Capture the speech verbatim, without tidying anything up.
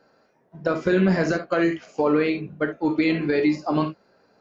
The film has a cult following, but opinion varies among critics.